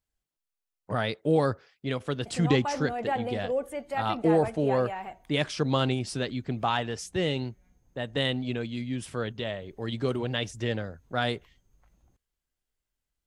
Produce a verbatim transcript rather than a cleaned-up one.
right? Or, you know, for the two day trip that you get, uh, or for the extra money so that you can buy this thing that then, you know, you use for a day, or you go to a nice dinner, right?